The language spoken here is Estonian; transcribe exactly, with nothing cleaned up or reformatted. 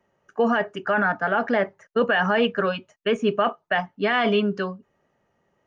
kohati Kanada laglet, hõbehaigruid, vesipappe, jäälindu